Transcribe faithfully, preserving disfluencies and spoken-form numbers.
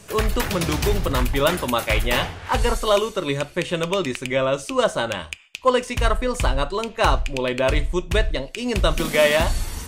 untuk mendukung penampilan pemakainya agar selalu terlihat fashionable di segala suasana. Koleksi Carfil sangat lengkap, mulai dari footbed yang ingin tampil gaya,